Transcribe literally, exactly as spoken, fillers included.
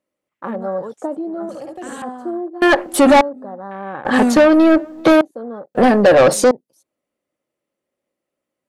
あの、なんか落ちて光のやっます。ぱり波ああ。長が違うから、波うん。長によってその、なんだろう、し